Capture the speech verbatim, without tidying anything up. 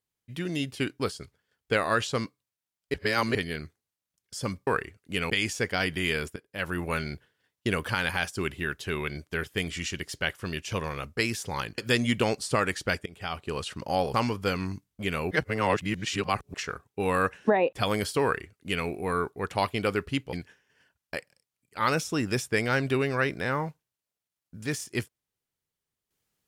do need to listen. There are some, in my opinion, some story, you know, basic ideas that everyone, you know, kind of has to adhere to. And there are things you should expect from your children on a baseline. Then you don't start expecting calculus from all of them. Some of them, you know, or right. telling a story, you know, or, or talking to other people. And I, honestly, this thing I'm doing right now, this, if